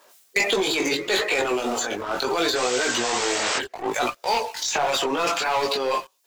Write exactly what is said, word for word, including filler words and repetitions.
E tu mi chiedi perché non l'hanno fermato, quali sono le ragioni per cui. Allora, o stava su un'altra auto